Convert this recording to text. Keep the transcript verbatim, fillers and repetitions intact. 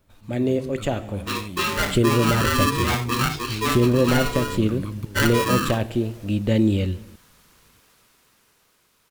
mane ochako chenro mar Churchill. Chenro mar Churchill ne ochaki gi Daniel